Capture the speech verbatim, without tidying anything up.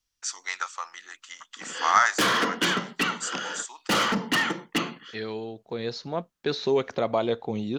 Se alguém da família que, que faz, que você consulta? Eu conheço uma pessoa que trabalha com isso.